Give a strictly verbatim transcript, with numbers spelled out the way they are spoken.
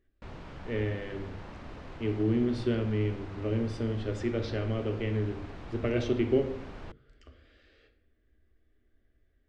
אירועים מסוימים, דברים מסוימים שעשית שאמרת, אוקיי, זה פגש אותי פה.